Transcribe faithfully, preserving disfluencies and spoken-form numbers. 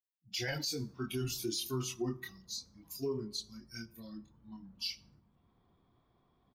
Jansen produced his first woodcuts, influenced by Edvard Munch.